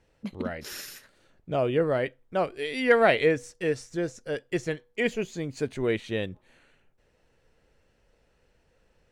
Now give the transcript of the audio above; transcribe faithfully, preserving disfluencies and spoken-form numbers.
Right. No, you're right. No, you're right. It's it's just uh, it's an interesting situation.